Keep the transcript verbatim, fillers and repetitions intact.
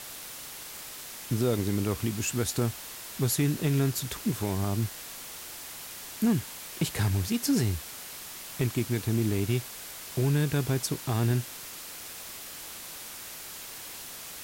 Sagen Sie mir doch, liebe Schwester, was Sie in England zu tun vorhaben. Nun, ich kam, um Sie zu sehen, entgegnete Milady, ohne dabei zu ahnen,